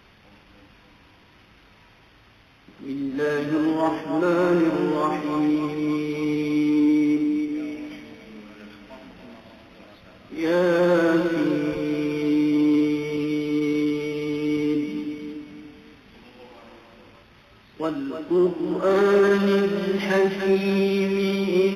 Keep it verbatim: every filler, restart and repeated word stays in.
بسم الله الرحمن الرحيم ياسين والقرآن الحكيم